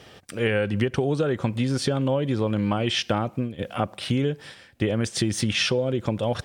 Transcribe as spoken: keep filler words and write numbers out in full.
Äh, die Virtuosa, die kommt dieses Jahr neu, die soll im Mai starten, ab Kiel. Die M S C Seashore, die kommt auch